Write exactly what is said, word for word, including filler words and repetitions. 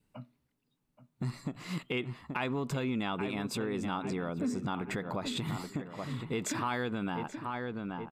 It. I will tell you now. The answer is not zero. This is not a trick question. It's higher than that. It's higher than that.